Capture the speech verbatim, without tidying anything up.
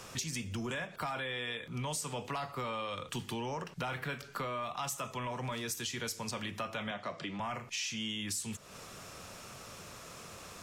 decizii dure, care nu o să vă placă tuturor, dar cred că asta până la urmă este și responsabilitatea mea ca primar și sunt